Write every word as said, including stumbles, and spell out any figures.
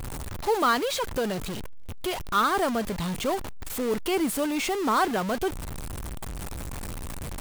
હું માની શકતો નથી કે આ રમત ઢાંચો ફોર કે રિઝોલ્યુશનમાં રમતો